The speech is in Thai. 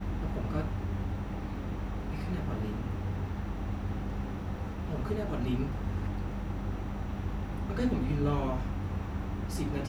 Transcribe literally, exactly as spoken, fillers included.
แล้วผมก็ไปขึ้นแอร์พอร์ตลิงก์ผมขึ้นแอร์พอร์ตลิงก์มันก็ให้ผมยืนรอสิบนา